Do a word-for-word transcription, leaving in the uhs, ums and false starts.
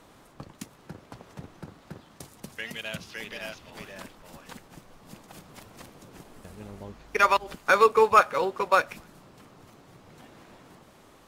Bring me that straight ass boy. I'm gonna log. I will, I will go back, I will go back.